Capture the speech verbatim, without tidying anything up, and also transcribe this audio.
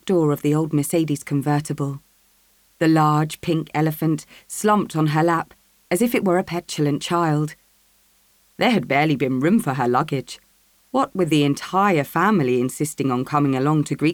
door of the old Mercedes convertible. The large pink elephant slumped on her lap as if it were a petulant child. There had barely been room for her luggage, what with the entire family insisting on coming along to greet